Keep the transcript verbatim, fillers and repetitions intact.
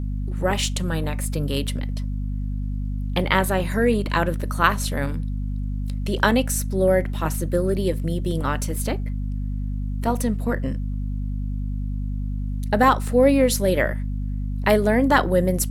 rush to my next engagement. And as I hurried out of the classroom, the unexplored possibility of me being autistic felt important. About four years later, I learned that women's